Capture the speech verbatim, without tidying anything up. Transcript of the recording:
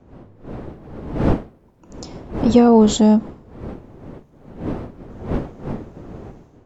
я уже